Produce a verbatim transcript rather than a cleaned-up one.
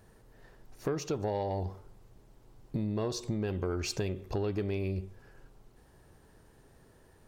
First of all, most members think polygamy